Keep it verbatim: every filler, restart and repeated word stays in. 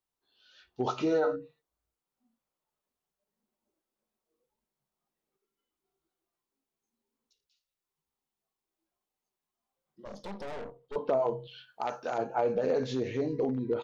Porque Não, total, total. A, a, a ideia de renda universal